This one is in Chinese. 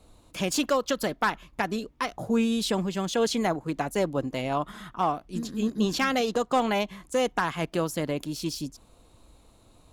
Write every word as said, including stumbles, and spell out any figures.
提醒过足侪摆，家己爱非常非常小心来回答这个问题哦。哦，而而且呢，伊个讲呢，这大海桥势呢，其实是